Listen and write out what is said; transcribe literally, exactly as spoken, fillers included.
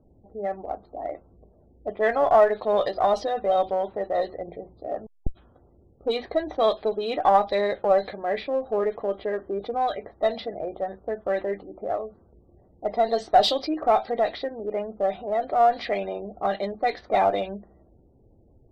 P M website. A journal article is also available for those interested. Please consult the lead author or Commercial Horticulture Regional Extension Agent for further details. Attend a specialty crop production meeting for hands-on training on insect scouting